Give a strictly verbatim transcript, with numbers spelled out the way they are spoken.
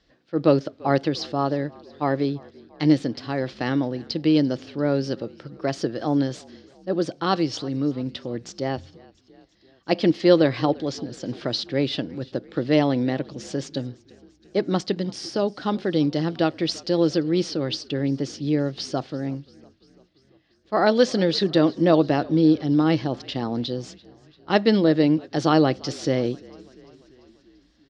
For both Arthur's father, Harvey, and his entire family to be in the throes of a progressive illness that was obviously moving towards death. I can feel their helplessness and frustration with the prevailing medical system. It must have been so comforting to have Doctor Still as a resource during this year of suffering. For our listeners who don't know about me and my health challenges, I've been living, as I like to say,